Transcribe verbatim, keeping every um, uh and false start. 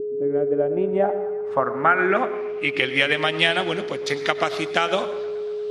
integral de las niñas, formarlos y que el día de mañana, bueno, pues estén capacitados